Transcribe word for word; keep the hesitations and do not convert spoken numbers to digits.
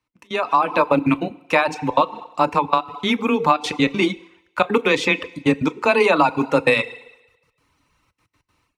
ಪ್ರೀತಿಯ ಆಟವನ್ನು catch ball ಅಥವಾ ಹೀಬ್ರೂ ಭಾಷೆಯಲ್ಲಿ ಕಡುರೆಶೆಟ್ ಎಂದು ಕರೆಯಲಾಗುತ್ತದೆ.